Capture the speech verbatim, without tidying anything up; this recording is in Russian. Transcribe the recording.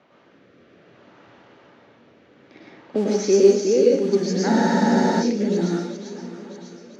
О, все, все будут знать тебя.